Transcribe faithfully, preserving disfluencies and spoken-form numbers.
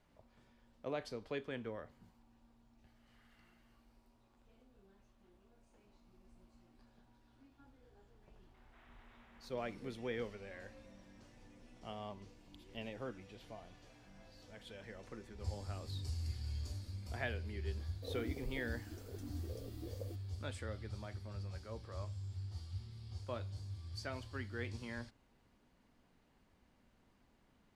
Alexa, play Pandora. So I was way over there, um, and it heard me just fine. So actually, here, I'll put it through the whole house. I had it muted, so you can hear. I'm not sure how good the microphone is on the GoPro, but sounds pretty great in here.